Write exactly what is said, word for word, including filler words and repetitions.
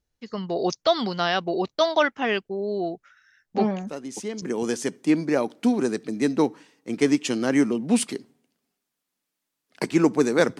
지금 뭐 어떤 문화야? 뭐 어떤 걸 팔고 뭐 음. hasta diciembre o de septiembre a octubre, dependiendo en qué diccionario los busque. Aquí lo puede ver.